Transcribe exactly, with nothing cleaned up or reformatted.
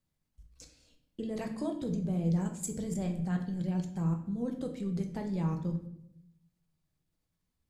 Il racconto di Beda si presenta in realtà molto più dettagliato.